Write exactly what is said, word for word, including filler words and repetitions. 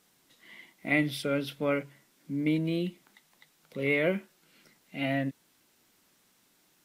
and search for mini player, and